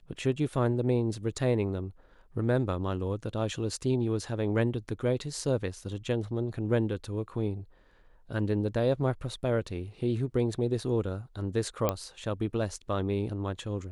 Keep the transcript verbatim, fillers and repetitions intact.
But should you find the means of retaining them, remember, my lord, that I shall esteem you as having rendered the greatest service that a gentleman can render to a queen, and in the day of my prosperity he who brings me this order and this cross shall be blessed by me and my children."